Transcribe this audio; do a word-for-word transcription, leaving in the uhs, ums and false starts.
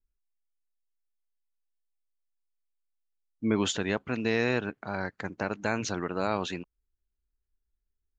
Me gustaría aprender a cantar danza, ¿verdad? O si no,